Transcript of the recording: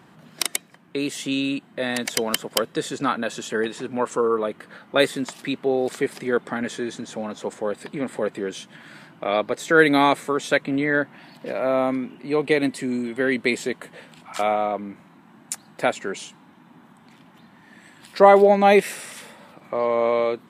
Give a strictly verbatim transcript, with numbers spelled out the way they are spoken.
A C, and so on and so forth. This is not necessary. This is more for like licensed people, fifth year apprentices, and so on and so forth, even fourth years. Uh, but starting off first, second year, um, you'll get into very basic um, testers. Drywall knife, uh,